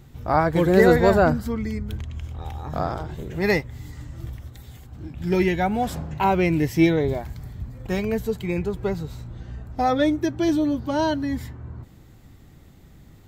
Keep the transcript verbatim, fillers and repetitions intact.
Ah, ¿qué tiene su esposa? Insulina. Ah, mire, lo llegamos a bendecir, oiga. Ten estos quinientos pesos. A veinte pesos los panes.